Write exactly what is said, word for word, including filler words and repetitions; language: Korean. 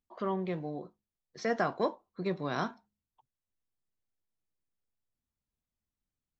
그런 게 뭐, 세다고? 그게 뭐야?